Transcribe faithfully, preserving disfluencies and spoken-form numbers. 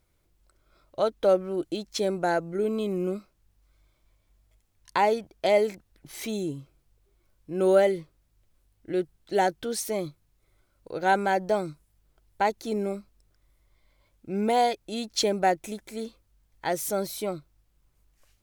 Otoblu Ichemba-Bluninu, Aïd-el-Fitr, Noël, le, la Toussaint, Ramadan, Pakinou, Mai Ichemba-Klikli, Ascension.